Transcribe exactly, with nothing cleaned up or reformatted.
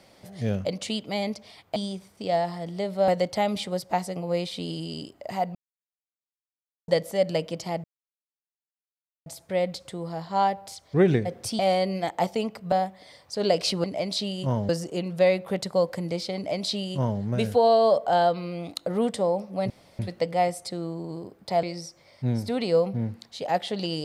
yeah. and treatment. Teeth, yeah, her liver. By the time she was passing away, she had that said like it had spread to her heart. Really? Her teeth, and I think, so like she went and she oh. was in very critical condition. And she, oh, before um, Ruto went with the guys to Tyler's mm. studio, mm. she actually